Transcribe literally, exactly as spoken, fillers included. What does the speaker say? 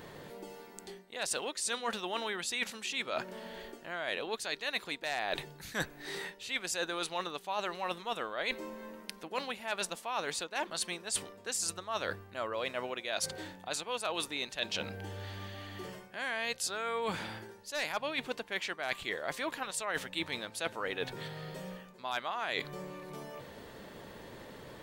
Yes, it looks similar to the one we received from Sheba. Alright, it looks identically bad. Sheba said there was one of the father and one of the mother, right? The one we have is the father, so that must mean this this is the mother. No, really, never would have guessed. I suppose that was the intention. Alright, so... Say, how about we put the picture back here? I feel kind of sorry for keeping them separated. My, my.